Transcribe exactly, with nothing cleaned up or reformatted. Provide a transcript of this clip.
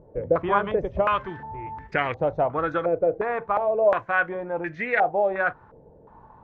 Da Finalmente ciao a tutti. Ciao, ciao, ciao. Buona giornata a te, Paolo, a Fabio in regia, a voi a